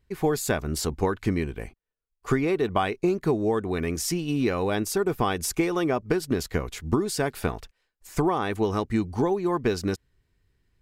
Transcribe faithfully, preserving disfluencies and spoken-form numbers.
twenty-four seven support community. Created by Inc award-winning C E O and certified scaling up business coach Bruce Eckfeldt, Thrive will help you grow your business